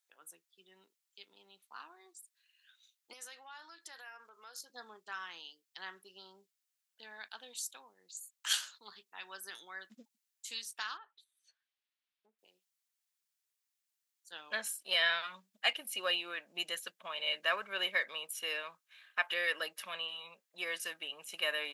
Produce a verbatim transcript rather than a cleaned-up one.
I was like, you didn't get me any flowers? And he's like, well, I looked at them, but most of them were dying. And I'm thinking, there are other stores. Like, I wasn't worth two stops? Okay. So. That's, yeah, I can see why you would be disappointed. That would really hurt me, too. After, like, twenty years of being together,